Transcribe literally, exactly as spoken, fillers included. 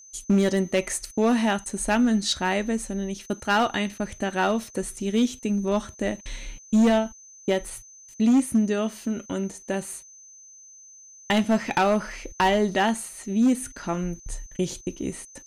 mir den Text vorher zusammenschreibe, sondern ich vertraue einfach darauf, dass die richtigen Worte hier jetzt fließen dürfen und dass einfach auch all das, wie es kommt, richtig ist.